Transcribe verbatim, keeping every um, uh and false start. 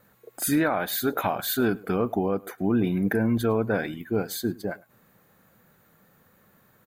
基尔施考是德国图林根州的一个市镇。